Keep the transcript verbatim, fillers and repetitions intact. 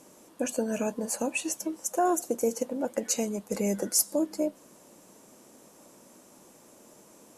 Международное сообщество стало свидетелем окончания периода деспотии.